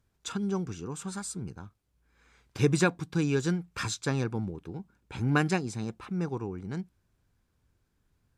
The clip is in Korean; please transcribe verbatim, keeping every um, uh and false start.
천정부지로 솟았습니다. 데뷔작부터 이어진 다섯 장의 앨범 모두 백만 장 이상의 판매고를 올리는